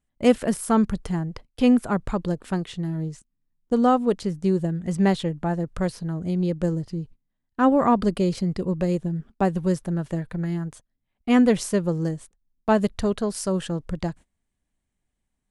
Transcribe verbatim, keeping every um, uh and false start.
If, as some pretend, kings are public functionaries, the love which is due them is measured by their personal amiability, our obligation to obey them by the wisdom of their commands, and their civil list by the total social production.